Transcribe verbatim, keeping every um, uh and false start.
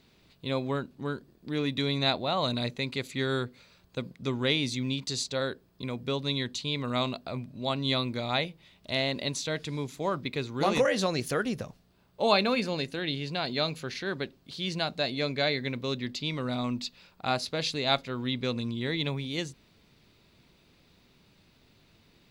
you know, weren't weren't really doing that well. And I think if you're the the Rays, you need to start, you know, building your team around a, one young guy and, and start to move forward because really... Longoria's only thirty, though. Oh, I know he's only thirty. He's not young for sure, but he's not that young guy you're going to build your team around, uh, especially after a rebuilding year. You know, he is...